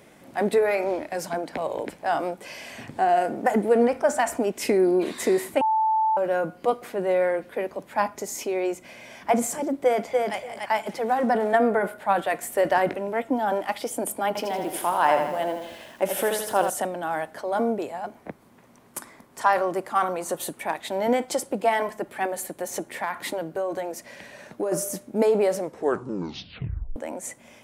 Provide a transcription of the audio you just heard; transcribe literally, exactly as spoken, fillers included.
I'm doing as I'm told. Um, uh, but when Nicholas asked me to, to think about a book for their critical practice series, I decided that, that I, I, to write about a number of projects that I'd been working on actually since nineteen ninety-five, when I first taught a seminar at Columbia titled Economies of Subtraction. And it just began with the premise that the subtraction of buildings was maybe as important as buildings.